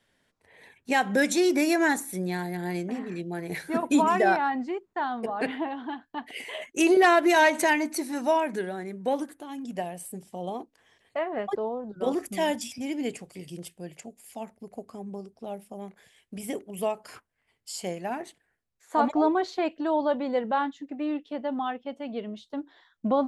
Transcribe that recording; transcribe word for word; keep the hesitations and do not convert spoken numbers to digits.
Ya böceği de yemezsin yani hani ne bileyim hani Yok, var illa yani, cidden var. illa bir alternatifi vardır hani balıktan gidersin falan. Evet, doğrudur Balık aslında. tercihleri bile çok ilginç böyle çok farklı kokan balıklar falan bize uzak şeyler. Ama Saklama şekli olabilir. Ben çünkü bir ülkede markete girmiştim.